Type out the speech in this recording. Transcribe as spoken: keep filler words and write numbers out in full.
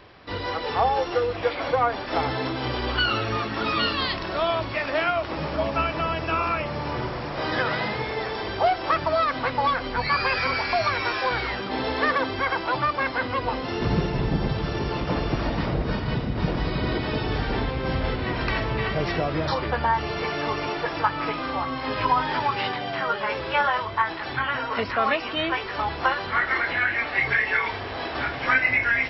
And all goes your prime time. Oh, get help! Call nine nine nine! Oh, por favor, por favor! Por favor, por favor! Coast Guard rescue. The man in difficulties at Blackford Point. You are launched to a yellow and blue Coast Guard rescue. Boat. twenty degrees.